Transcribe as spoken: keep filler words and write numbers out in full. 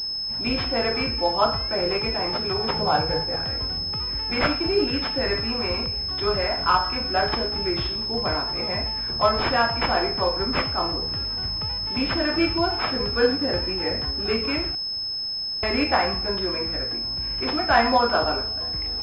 Leech therapy बहुत पहले के टाइम से लोग इस्तेमाल करते आ रहे हैं। बेसिकली लीच थेरेपी में जो है आपके ब्लड सर्कुलेशन को बढ़ाते हैं और उससे आपकी सारी प्रॉब्लम्स कम होती है। लीच थेरेपी को सिंपल थेरेपी है लेकिन वेरी टाइम कंज्यूमिंग थेरेपी, इसमें टाइम बहुत ज्यादा लगता है।